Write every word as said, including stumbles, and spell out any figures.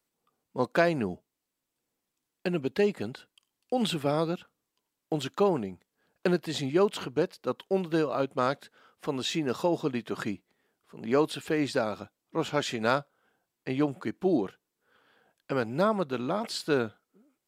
Malkeinu. En dat betekent onze Vader, onze Koning. En het is een Joods gebed dat onderdeel uitmaakt van de synagogeliturgie, van de Joodse feestdagen Rosh Hashanah en Yom Kippur. En met name de laatste